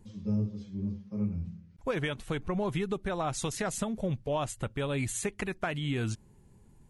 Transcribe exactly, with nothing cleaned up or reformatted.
os dados da segurança do Paraná. O evento foi promovido pela associação composta pelas secretarias